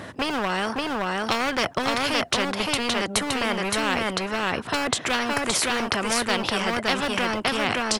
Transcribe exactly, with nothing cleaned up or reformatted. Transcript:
Meanwhile, meanwhile, all the old all hatred the between the two men revived. Herd drank this winter more than he had ever drunk yet.